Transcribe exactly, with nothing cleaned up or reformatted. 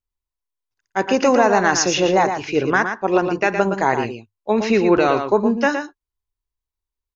Aquest haurà d'anar segellat i firmat per l'entitat bancària on figura el compte.